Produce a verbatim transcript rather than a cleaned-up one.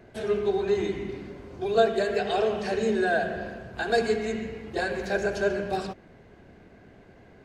Sürüldüğünü, bunlar kendi arın teriyle emek edip kendi terzetlerini baktı.